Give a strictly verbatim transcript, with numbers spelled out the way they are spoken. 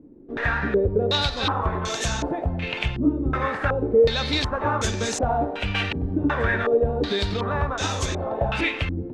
de trabajo. Vamos a que la fiesta acaba de empezar. Bueno, ya sin problema. Sí.